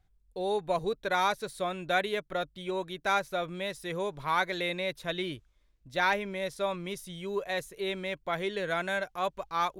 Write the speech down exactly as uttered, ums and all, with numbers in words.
ओ बहुत रास सौन्दर्य प्रतियोगितासभमे सेहो भाग लेने छलीह जाहिमे सँ मिस यू एस ए मे पहिल रनर अप आ